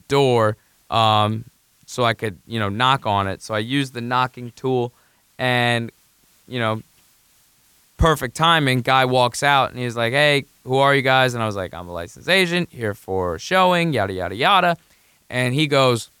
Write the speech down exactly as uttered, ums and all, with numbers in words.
door um, so I could, you know, knock on it. So I used the knocking tool, and, you know, perfect timing. Guy walks out, and he's like, hey, who are you guys? And I was like, I'm a licensed agent here for showing, yada, yada, yada. And he goes,